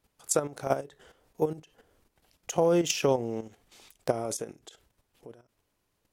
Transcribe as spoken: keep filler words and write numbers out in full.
und Täuschung da sind oder